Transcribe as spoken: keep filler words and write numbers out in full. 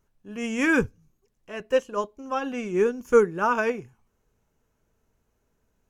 Lyu. Etter slåtten var Lyun fulle av høy.